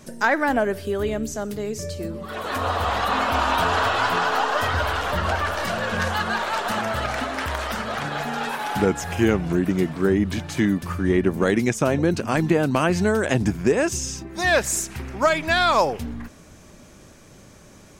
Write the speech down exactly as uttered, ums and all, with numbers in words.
I run out of helium some days, too. That's Kim reading a grade two creative writing assignment. I'm Dan Meisner, and this? This, right now.